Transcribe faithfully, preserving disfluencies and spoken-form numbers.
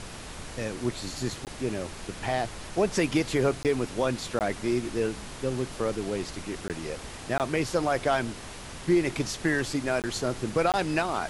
uh, which is just, you know, the path. Once they get you hooked in with one strike, they, they'll, they'll look for other ways to get rid of you. Now, it may sound like I'm being a conspiracy nut or something, but I'm not.